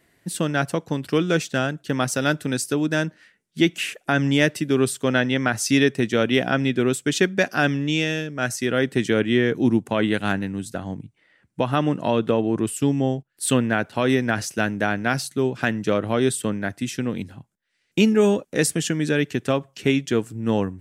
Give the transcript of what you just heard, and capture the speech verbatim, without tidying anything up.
سنت ها کنترل داشتن که مثلا تونسته بودن یک امنیتی درست کنن، یه مسیر تجاری امنی درست بشه به امنی مسیرهای تجاری اروپایی قرن نوزدهمی با همون آداب و رسوم و سنت‌های نسل در نسل و هنجارهای سنتیشون و اینها. این رو اسمشو میذاره کتاب Cage of Norm